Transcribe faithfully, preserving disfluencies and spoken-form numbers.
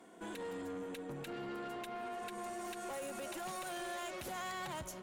Why you be doing like that?